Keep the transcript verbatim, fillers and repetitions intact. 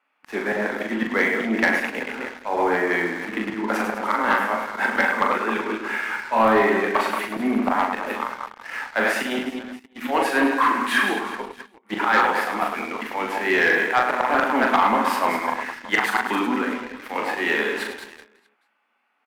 til hvad hvilket liv jeg egentlig gerne skal have, og øh, hvilket liv, altså hvad brænder jeg for, hvad kommer der lidt ud, og, øh, og så finde min vej derfra. Og jeg vil sige, i forhold til den kultur, vi har i vores samfund nu, i forhold til, øh, der, der er nogle rammer, som jeg skal bryde ud af, i forhold til øh,